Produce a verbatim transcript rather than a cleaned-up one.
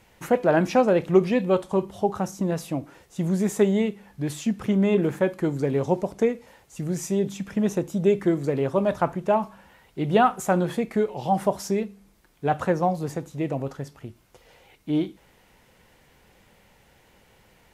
Vous faites la même chose avec l'objet de votre procrastination. Si vous essayez de supprimer le fait que vous allez reporter, si vous essayez de supprimer cette idée que vous allez remettre à plus tard, eh bien, ça ne fait que renforcer la présence de cette idée dans votre esprit. Et